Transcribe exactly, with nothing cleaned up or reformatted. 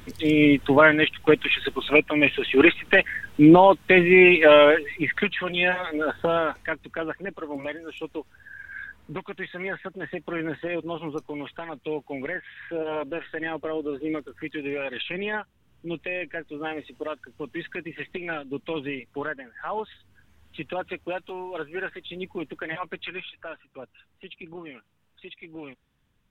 и това е нещо, което ще се посъветваме с юристите, но тези а, изключвания са, както казах, неправомерни, защото докато и самия съд не се произнесе относно законността на този конгрес, БФС няма право да взима каквито и да било решения, но те, както знаем, си правят каквото искат и се стигна до този пореден хаос. Ситуация, която разбира се, че никой тук няма печеливши тази ситуация. Всички губим. Всички губим.